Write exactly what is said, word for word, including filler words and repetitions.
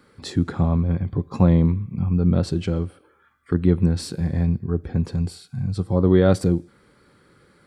to come and, and proclaim um, the message of forgiveness and repentance. And so, Father, we ask that